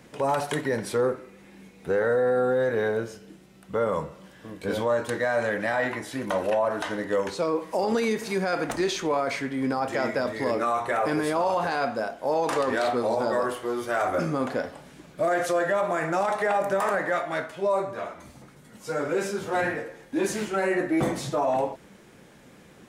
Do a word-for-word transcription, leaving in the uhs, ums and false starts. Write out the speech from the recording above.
Plastic insert. There it is. Boom. Okay. This is what I took out of there. Now you can see my water's going to go. So only if you have a dishwasher do you knock do you, out that plug. Knock out and they socket. all have that. All garbage yep, disposals all have garbage disposals have it. Okay. All right, so I got my knockout done. I got my plug done. So this is ready to, this is ready to be installed.